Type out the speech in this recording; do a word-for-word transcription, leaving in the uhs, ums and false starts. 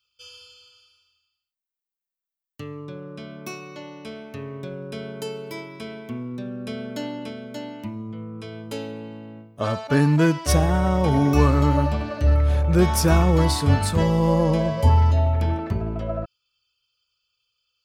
Up in the tower, the tower so tall,